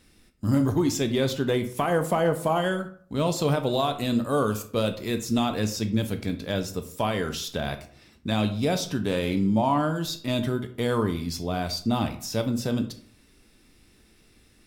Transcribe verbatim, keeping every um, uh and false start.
Remember we said yesterday, fire, fire, fire? We also have a lot in earth, but it's not as significant as the fire stack. Now, yesterday, Mars entered Aries last night, seven seventeen.